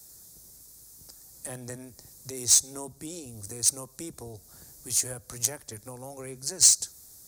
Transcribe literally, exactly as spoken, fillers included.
And then there is no being, there is no people which you have projected, no longer exist.